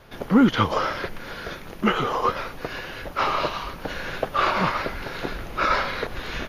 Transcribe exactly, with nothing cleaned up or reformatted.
Brutal. Brutal.